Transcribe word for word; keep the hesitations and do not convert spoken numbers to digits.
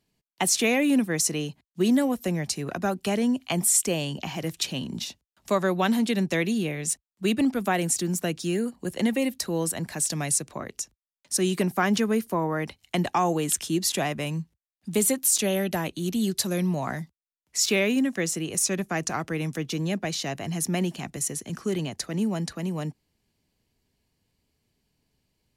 At Strayer University, we know a thing or two about getting and staying ahead of change. For over one hundred thirty years, we've been providing students like you with innovative tools and customized support, so you can find your way forward and always keep striving. Visit strayer dot e d u to learn more. Strayer University is certified to operate in Virginia by Chev and has many campuses, including at twenty-one twenty-one